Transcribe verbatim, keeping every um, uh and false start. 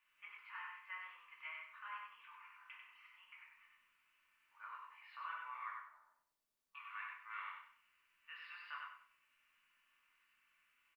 This time studying the dead pine needles under their sneakers. Well, they saw it more in my room. This was some...